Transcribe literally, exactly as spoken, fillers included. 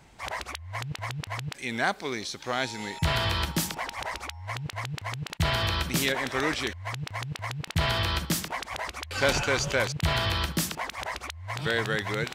In Napoli, surprisingly. Here in Perugia. Test, test, test. Very, very good.